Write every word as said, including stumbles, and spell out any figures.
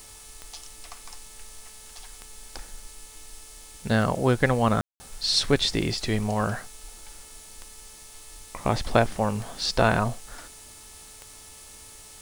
Now we're going to want to switch these to a more cross-platform style.